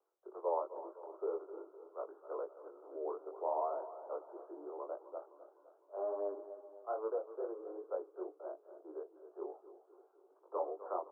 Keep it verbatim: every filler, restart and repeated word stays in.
to provide municipal services, rubbish collection, water supply, electricity, all of that stuff. And over about seven years they built that, did it till Donald Trump